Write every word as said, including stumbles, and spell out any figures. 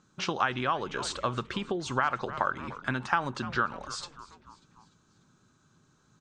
ideologist of the People's Radical Party and a talented journalist.